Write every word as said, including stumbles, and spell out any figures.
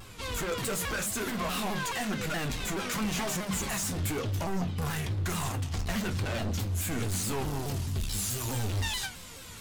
für das Beste überhaupt. Eleplant für Conjuring zu essen, für oh my god. Eleplant für so, so